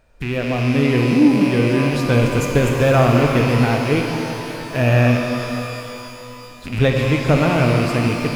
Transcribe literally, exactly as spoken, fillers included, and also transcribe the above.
Puis à un moment donné, ouh, il y a eu cette, cette espèce d'élan-là qui a démarré. Euh, vous la vivez comment, euh, c'est une équipe